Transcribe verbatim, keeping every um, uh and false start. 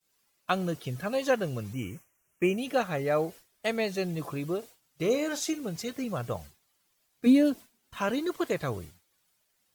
आंनो खिन्थानाय जादोंमोन दि बेनि गाहायाव एमेजननिख्रुइबो देरसिन मोनसे दैमा दं। बेयो थारैनो फोथायथावै!